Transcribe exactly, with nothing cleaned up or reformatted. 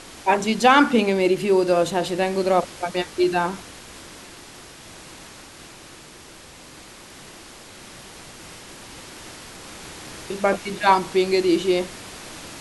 Bungee jumping mi rifiuto, cioè ci tengo troppo alla mia vita. Il bungee jumping, dici?